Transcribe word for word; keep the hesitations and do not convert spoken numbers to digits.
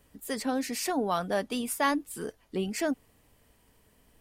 自称是圣王的第三子灵圣。